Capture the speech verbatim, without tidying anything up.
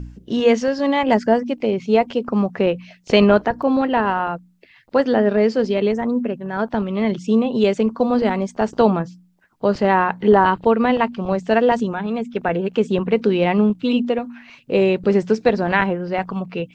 Y eso es una de las cosas que te decía que como que se nota como la, pues las redes sociales han impregnado también en el cine y es en cómo se dan estas tomas. O sea, la forma en la que muestran las imágenes que parece que siempre tuvieran un filtro, eh, pues estos personajes, o sea, como que